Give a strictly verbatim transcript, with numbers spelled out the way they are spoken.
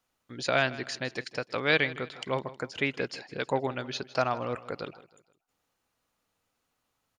mis ajendiks näiteks tätoveeringud, lohvakad riided ja kogunemised tänavanurkadel.